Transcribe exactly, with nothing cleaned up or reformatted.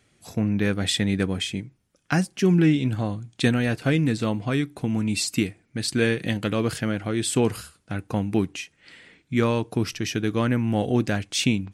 خونده و شنیده باشیم. از جمله اینها جنایت‌های نظام‌های کمونیستی مثل انقلاب خمرهای سرخ در کامبوج یا کشته شدگان مائو در چین